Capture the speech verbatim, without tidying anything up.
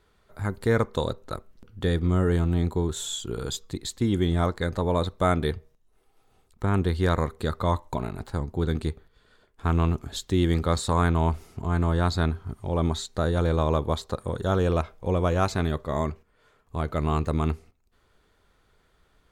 Hän kertoo, että Dave Murray on niin kuin Steven jälkeen tavallaan se bändi, bändin hierarkia kakkonen, että hän on kuitenkin, hän on Steven kanssa ainoa, ainoa jäsen olemassa tai jäljellä, olevasta, jäljellä oleva jäsen, joka on aikanaan tämän